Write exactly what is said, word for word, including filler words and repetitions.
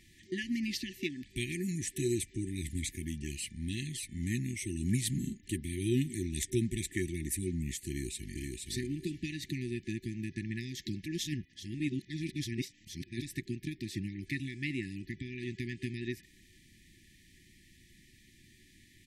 La administración. ¿Pagaron ustedes por las mascarillas más, menos o lo mismo que pagó en las compras que realizó el Ministerio de Sanidad? Según compares con, de, con determinados controles, son, son muy duros esos dos años. No es este contrato, sino lo que es la media de lo que ha pagado el Ayuntamiento de Madrid.